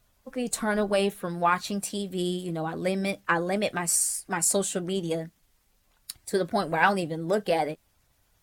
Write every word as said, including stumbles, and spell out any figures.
turn away from watching T V. You know, I limit I limit my my social media to the point where I don't even look at it.